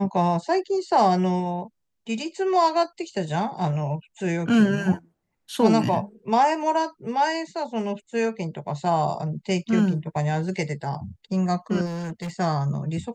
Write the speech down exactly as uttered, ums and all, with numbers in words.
なんか、最近さ、あの、利率も上がってきたじゃん、あの、普通預う金の。んうん。まあなんか、そうね。前もら、前さ、その普通預金とかさ、あの定期預金うん。とかに預けてた金うん。額でさ、あの、利息